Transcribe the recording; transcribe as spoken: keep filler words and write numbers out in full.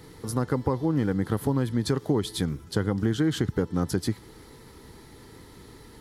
Знаком пагоні ля мікрафона Зміцер Костін. Цягам бліжэйшых пятнаццаці